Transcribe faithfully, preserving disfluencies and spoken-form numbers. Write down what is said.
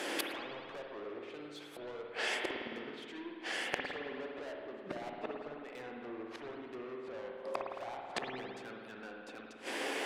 final preparations for ministry. And so we looked at his baptism and the forty days of, of fasting and, temp- and then temptation.